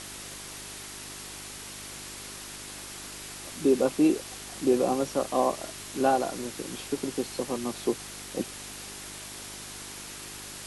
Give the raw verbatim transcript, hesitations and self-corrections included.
بيبقى فيه بيبقى مثلا اه لا لا مش مش فكرة السفر نفسه.